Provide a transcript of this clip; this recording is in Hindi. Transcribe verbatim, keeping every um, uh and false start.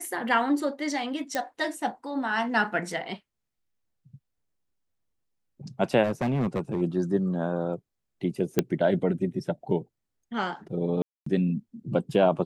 राउंड्स होते जाएंगे जब तक सबको मार ना पड़ जाए। अच्छा, ऐसा नहीं होता था कि जिस दिन टीचर से पिटाई पड़ती थी सबको, हाँ, तो उस दिन बच्चे आपस